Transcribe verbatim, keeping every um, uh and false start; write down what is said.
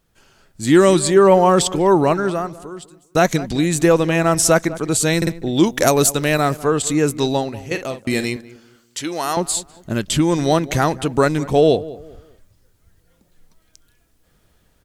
zero zero our score. Runners on first and second. Bleasdale the man on second for the Saints. Luke Ellis the man on first. He has the lone hit of the inning. Two outs and a two and one count to Brendan Cole.